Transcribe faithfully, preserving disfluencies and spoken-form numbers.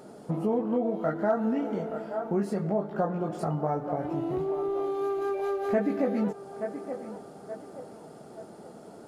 जोर लोगों का काम नहीं है और इसे बहुत कम लोग संभाल पाते हैं। कभी कभी